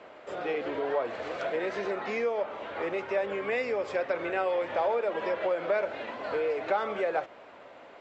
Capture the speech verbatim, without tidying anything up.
del Uruguay. En ese sentido, en este año y medio se ha terminado esta obra, que ustedes pueden ver, eh, cambia la